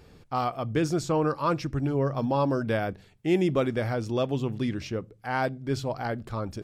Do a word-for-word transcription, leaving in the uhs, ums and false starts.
uh, a business owner, entrepreneur, a mom or dad, anybody that has levels of leadership, add this will add content.